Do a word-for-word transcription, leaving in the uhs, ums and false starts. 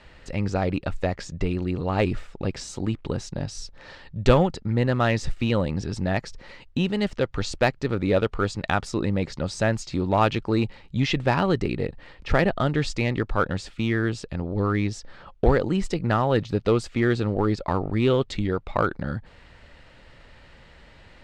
Anxiety affects daily life, like sleeplessness. Don't minimize feelings is next. Even if the perspective of the other person absolutely makes no sense to you logically, you should validate it. Try to understand your partner's fears and worries, or at least acknowledge that those fears and worries are real to your partner.